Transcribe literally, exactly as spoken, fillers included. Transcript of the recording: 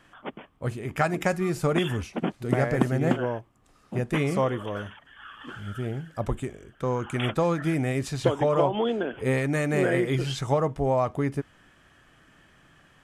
Όχι, κάνει κάτι θορύβους. Το για περίμενε. Γιατί? Θόρυβο, ε. Γιατί? Από το κινητό τι είναι, είσαι σε το χώρο. Δικό μου είναι. Ε, ναι, ναι, ναι, είσαι σε χώρο που ακούγεται.